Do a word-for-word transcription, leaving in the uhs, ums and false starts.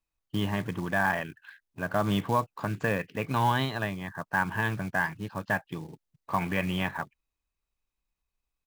ที่ให้ไปดูได้แล้วก็มีพวกคอนเสิร์ตเล็กน้อยอะไรเงี้ยครับตามห้างต่างๆที่เขาจัดอยู่ของเดือนนี้ครับ